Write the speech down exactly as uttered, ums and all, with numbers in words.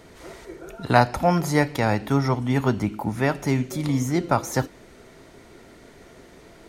La Transiaca est aujourd'hui redécouverte et utilisée par certains.